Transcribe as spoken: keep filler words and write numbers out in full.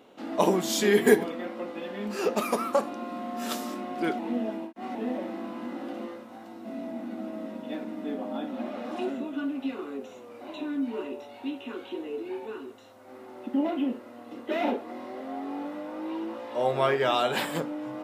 Oh shit. Dude. four hundred yards. Turn right. Recalculating route. two hundred. Go! Oh my god.